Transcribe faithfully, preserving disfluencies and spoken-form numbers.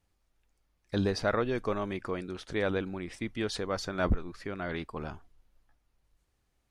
El desarrollo económico e industrial del municipio se basa en la producción agrícola.